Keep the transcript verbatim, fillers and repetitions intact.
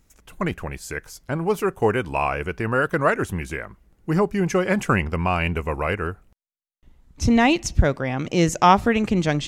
twenty twenty-six, and was recorded live at the American Writers Museum. We hope you enjoy entering the mind of a writer. Tonight's program is offered in conjunction